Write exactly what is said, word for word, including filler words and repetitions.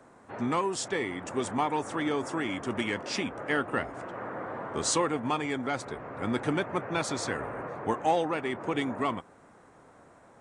No stage was Model three oh three to be a cheap aircraft. The sort of money invested and the commitment necessary were already putting Grumman